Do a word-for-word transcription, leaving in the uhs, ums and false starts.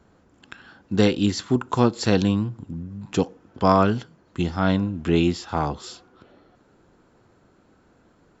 there is food court selling Jokbal behind Bray's house